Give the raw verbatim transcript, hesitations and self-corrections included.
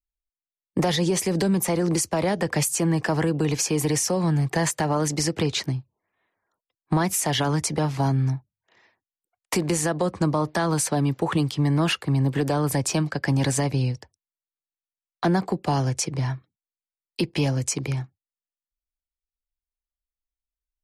Даже если в доме царил беспорядок, а стенные ковры были все изрисованы, ты оставалась безупречной. Мать сажала тебя в ванну. Ты беззаботно болтала своими пухленькими ножками, наблюдала за тем, как они розовеют. Она купала тебя и пела тебе.